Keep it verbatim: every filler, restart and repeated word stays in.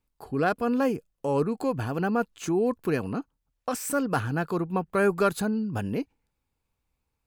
खुलापनलाई अरूको भावनामा चोट पुऱ्याउन असल बहानाको रूपमा प्रयोग गर्छन् भन्ने?